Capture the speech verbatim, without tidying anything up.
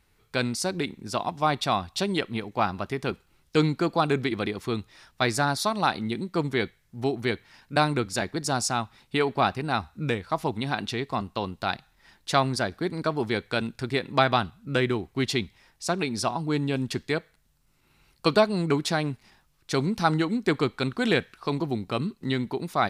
cần xác định rõ vai trò, trách nhiệm hiệu quả và thiết thực. Từng cơ quan đơn vị và địa phương phải rà soát lại những công việc, vụ việc đang được giải quyết ra sao, hiệu quả thế nào để khắc phục những hạn chế còn tồn tại. Trong giải quyết các vụ việc cần thực hiện bài bản, đầy đủ quy trình, xác định rõ nguyên nhân trực tiếp. Công tác đấu tranh chống tham nhũng tiêu cực cần quyết liệt, không có vùng cấm nhưng cũng phải